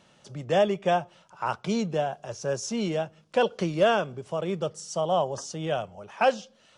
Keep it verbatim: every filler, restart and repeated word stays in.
بذلك عقيدة أساسية كالقيام بفريضة الصلاة والصيام والحج